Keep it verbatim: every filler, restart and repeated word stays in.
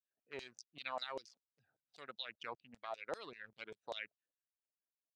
is, you know, and I was sort of like joking about it earlier, but it's like,